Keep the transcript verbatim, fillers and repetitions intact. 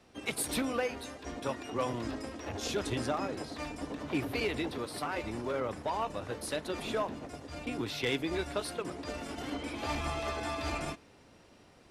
It's too late, Duck groaned and shut his eyes. He veered into a siding where a barber had set up shop. He was shaving a customer.